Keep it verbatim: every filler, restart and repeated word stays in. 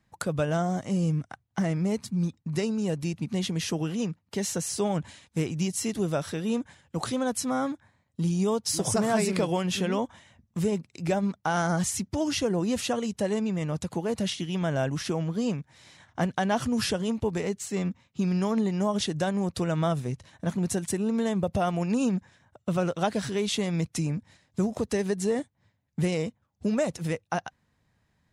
קבלה, האמת, די מיידית, מפני שמשוררים כססון ועידית ציטווה ואחרים, לוקחים על עצמם להיות סוכני הזיכרון שלו, וגם הסיפור שלו, אי אפשר להתעלם ממנו. אתה קורא את השירים הללו שאומרים, אנחנו שרים פה בעצם המנון לנוער שדנו אותו למוות. אנחנו מצלצלים להם בפעמונים, אבל רק אחרי שהם מתים. והוא כותב את זה, והוא מת.